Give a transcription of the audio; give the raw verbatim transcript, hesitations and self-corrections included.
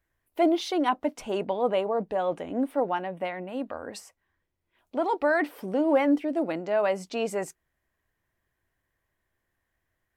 finishing up a table they were building for one of their neighbors. Little Bird flew in through the window as Jesus